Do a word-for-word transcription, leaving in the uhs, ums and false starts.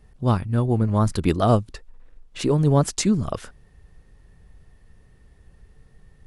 Why, no woman wants to be loved. She only wants to love.